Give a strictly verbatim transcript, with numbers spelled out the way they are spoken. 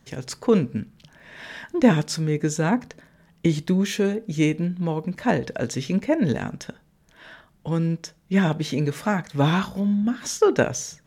als Kunden. Und der hat zu mir gesagt, ich dusche jeden Morgen kalt, als ich ihn kennenlernte. Und ja, habe ich ihn gefragt, warum machst du das?